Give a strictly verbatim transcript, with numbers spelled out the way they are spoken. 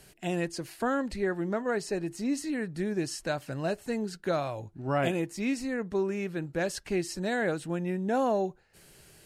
And it's affirmed here. Remember I said it's easier to do this stuff and let things go. Right. And it's easier to believe in best case scenarios when you know